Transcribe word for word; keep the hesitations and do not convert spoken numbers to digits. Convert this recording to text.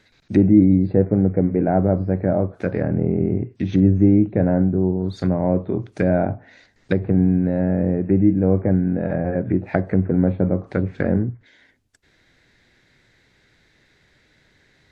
ديدي شايف انه كان بيلعبها بذكاء اكتر يعني. جيزي كان عنده صناعات وبتاع، لكن آه، ديدي اللي هو كان آه، بيتحكم في المشهد اكتر، فاهم.